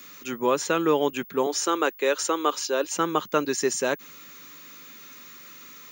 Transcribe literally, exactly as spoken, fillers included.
Dubois, Saint-Laurent-du-Plan, Saint-Macaire, Saint-Martial, Saint-Martin-de-Cessac.